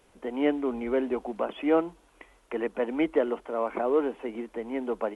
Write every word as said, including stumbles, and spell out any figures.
teniendo un nivel de ocupación que le permite a los trabajadores seguir teniendo para